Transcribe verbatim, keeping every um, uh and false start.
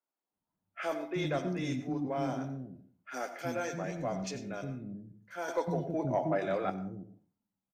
ฮัมตี้ดัมตี้พูดว่าหากข้าได้หมายความเช่นนั้นข้าก็คงพูดออกไปแล้วล่ะ